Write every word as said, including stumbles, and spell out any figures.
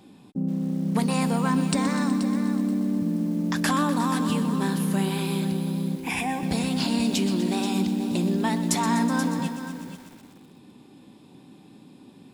Whenever I'm down, I call on you, my friend. A helping hand you lend in my time of need.